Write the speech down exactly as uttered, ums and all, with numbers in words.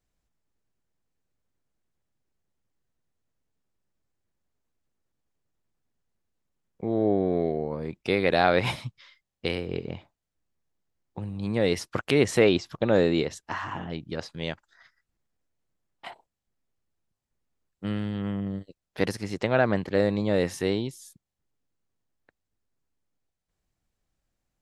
Uy, qué grave. Eh, un niño de... ¿Por qué de seis? ¿Por qué no de diez? Ay, Dios mío. Mm, pero es que si tengo la mentalidad de un niño de seis,